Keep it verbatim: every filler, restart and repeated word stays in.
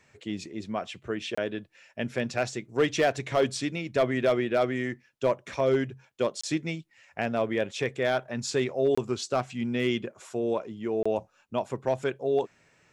is, is much appreciated and fantastic. Reach out to Code Sydney, w w w dot code dot sydney, and they'll be able to check out and see all of the stuff you need for your not-for-profit or